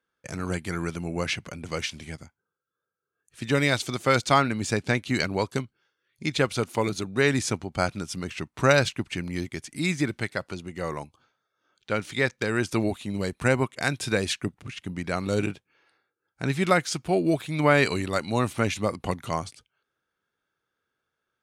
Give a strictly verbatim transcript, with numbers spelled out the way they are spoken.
and a regular rhythm of worship and devotion together. If you're joining us for the first time, let me say thank you and welcome. Each episode follows a really simple pattern. It's a mixture of prayer, scripture, and music. It's easy to pick up as we go along. Don't forget, there is the Walking the Way prayer book and today's script, which can be downloaded. And if you'd like to support Walking the Way or you'd like more information about the podcast,